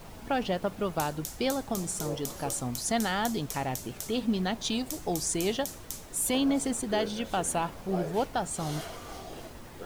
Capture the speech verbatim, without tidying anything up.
Projeto aprovado pela Comissão de Educação do Senado em caráter terminativo, ou seja, sem necessidade de passar por votação